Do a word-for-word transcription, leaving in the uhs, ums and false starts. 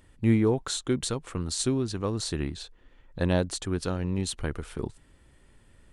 New York scoops up from the sewers of other cities and adds to its own newspaper filth.